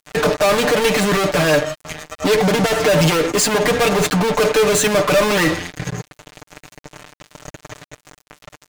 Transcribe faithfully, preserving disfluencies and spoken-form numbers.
कप्तानी करने की जरूरत है। ये एक बड़ी बात कह दी है। इस मौके पर गुफ्तगू करते हुए वसीम अकरम ने